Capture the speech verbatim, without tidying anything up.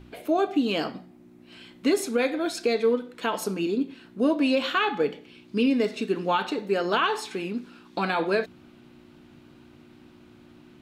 At four p m This regular scheduled council meeting will be a hybrid, meaning that you can watch it via live stream on our website.